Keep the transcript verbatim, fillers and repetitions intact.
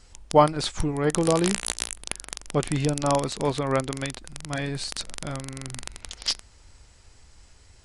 one is full regularly. What we hear now is also a randomized um,